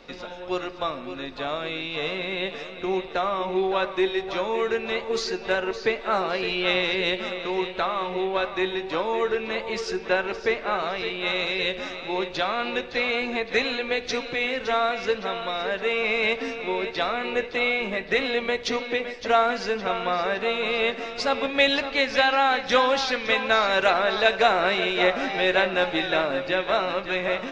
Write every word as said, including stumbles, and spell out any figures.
कुर्बान जाइए, टूटा हुआ दिल जोड़ने उस दर पे आइए, टूटा हुआ दिल जोड़ने इस दर पे आइए। वो जानते हैं दिल में छुपे राज हमारे, वो जानते हैं दिल में छुपे राज हमारे। सब मिलके जरा जोश में नारा लगाइए, मेरा नबी लाजवाब है।